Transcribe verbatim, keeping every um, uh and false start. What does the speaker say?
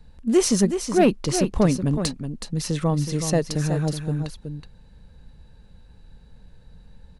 This is a this great, is a disappointment, great disappointment, Missus Romsey, Missus Romsey said to her, said husband. to her husband.